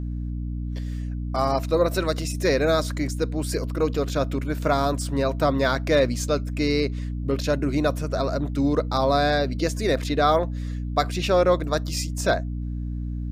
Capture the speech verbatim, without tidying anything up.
A v tom roce dva tisíce jedenáct v Quickstepu si odkroutil třeba Tour de France, měl tam nějaké výsledky, byl třeba druhý na Z L M Tour, ale vítězství nepřidal. Pak přišel rok dva tisíce